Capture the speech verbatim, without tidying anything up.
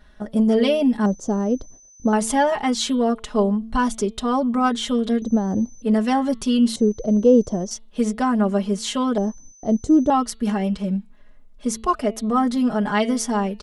In the lane outside, Marcella, as she walked home, passed a tall, broad-shouldered man in a velveteen suit and gaiters, his gun over his shoulder, and two dogs behind him, his pockets bulging on either side.